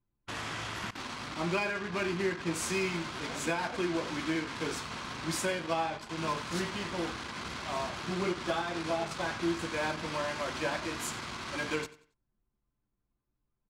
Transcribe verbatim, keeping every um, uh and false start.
I'm glad everybody here can see exactly what we do, because we save lives. We know three people uh, who would have died in glass factories today from wearing our jackets, and if there's